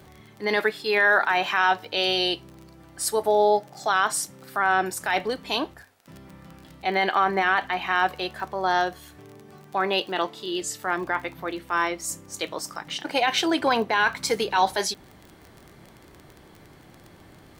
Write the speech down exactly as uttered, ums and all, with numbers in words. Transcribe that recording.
And then over here I have a swivel clasp from Sky Blue Pink. And then on that I have a couple of ornate metal keys from Graphic forty-five's Staples collection. Okay, actually going back to the Alphas,